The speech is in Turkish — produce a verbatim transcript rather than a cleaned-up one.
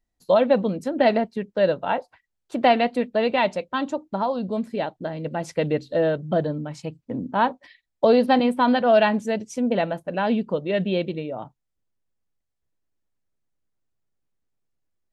zor ve bunun için devlet yurtları var. Ki devlet yurtları gerçekten çok daha uygun fiyatlı hani başka bir e, barınma şeklinden. O yüzden insanlar öğrenciler için bile mesela yük oluyor diyebiliyor.